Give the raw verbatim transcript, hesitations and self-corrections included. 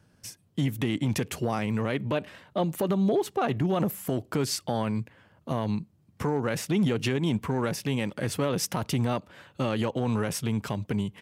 if they intertwine, right? But um, for the most part, I do want to focus on um, pro wrestling, your journey in pro wrestling, and as well as starting up uh, your own wrestling company.